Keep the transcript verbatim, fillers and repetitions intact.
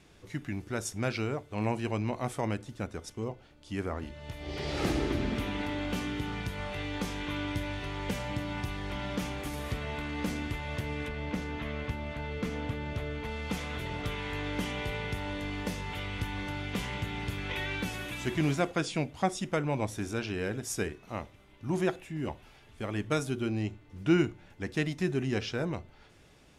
occupe une place majeure dans l'environnement informatique intersport qui est varié. Ce que nous apprécions principalement dans ces A G L, c'est un l'ouverture vers les bases de données, deux la qualité de l'I H M,